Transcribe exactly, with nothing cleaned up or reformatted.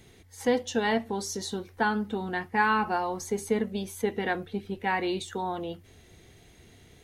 Se cioè fosse soltanto una cava o se servisse per amplificare i suoni.